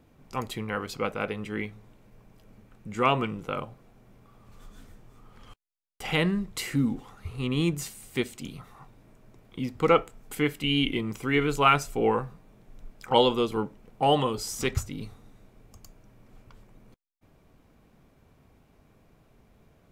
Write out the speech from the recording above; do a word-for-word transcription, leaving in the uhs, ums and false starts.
I'm too nervous about that injury. Drummond, though. ten two. He needs fifty. He's put up fifty in three of his last four. All of those were almost sixty.